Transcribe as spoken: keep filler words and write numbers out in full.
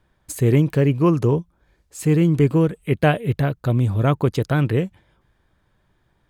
ᱥᱮᱨᱮᱧ ᱠᱟᱹᱨᱤᱜᱚᱞ ᱫᱚ ᱥᱮᱨᱮᱧ ᱵᱮᱜᱚᱨ ᱮᱴᱟᱜ ᱮᱴᱟᱜ ᱠᱟᱹᱢᱤ ᱦᱚᱨᱟ ᱠᱚ ᱪᱮᱛᱟᱱ ᱨᱮ